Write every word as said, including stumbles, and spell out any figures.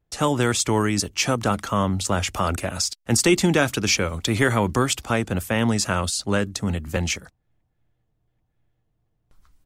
tell their stories at chubb.com slash podcast. And stay tuned after the show to hear how a burst pipe in a family's house led to an adventure.